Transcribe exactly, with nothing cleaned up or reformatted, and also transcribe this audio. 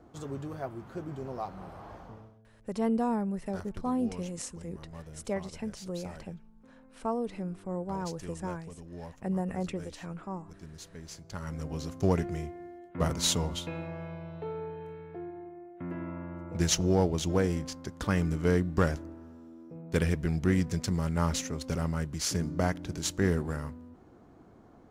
that we do have, we could be doing a lot more. The gendarme, without replying to his salute, stared attentively at him, followed him for a while with his eyes, and then entered the town hall. Within the space and time that was afforded me by the source. This war was waged to claim the very breath that had been breathed into my nostrils, that I might be sent back to the spirit realm